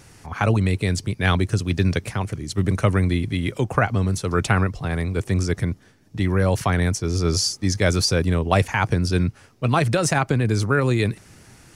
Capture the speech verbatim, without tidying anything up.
How do we make ends meet now because we didn't account for these? We've been covering the the oh crap moments of retirement planning, the things that can derail finances. As these guys have said, you know, life happens. And when life does happen, it is rarely an